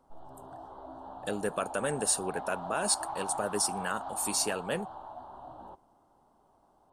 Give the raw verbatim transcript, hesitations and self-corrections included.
El Departament de Seguretat basc els va designar oficialment